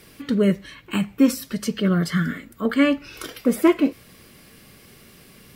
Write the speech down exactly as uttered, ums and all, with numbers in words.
with at this particular time, okay? The second